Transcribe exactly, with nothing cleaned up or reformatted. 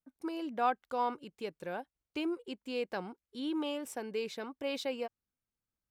हॉट्मेल् dot com इत्यत्र team इत्येतं email सन्देशं प्रेषय